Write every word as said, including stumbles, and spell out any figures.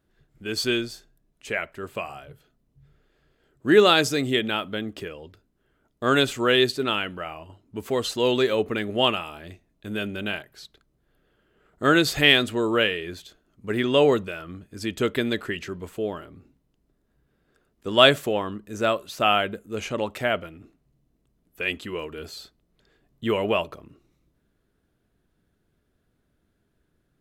This is Chapter five. Realizing he had not been killed, Ernest raised an eyebrow before slowly opening one eye and then the next. Ernest's hands were raised, but he lowered them as he took in the creature before him. The life form is outside the shuttle cabin. Thank you, Otis. You are welcome.